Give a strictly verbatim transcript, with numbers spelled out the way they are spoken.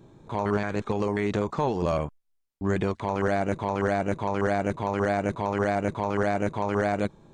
Colorado, Colorado, Colo. Rido, Colorado, Colorado, Colorado, Colorado, Colorado, Colorado, Colorado.